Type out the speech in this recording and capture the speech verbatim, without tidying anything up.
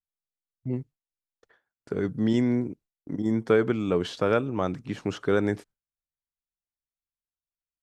مم. طيب مين مين طيب اللي لو اشتغل ما عندكيش مشكلة ان انت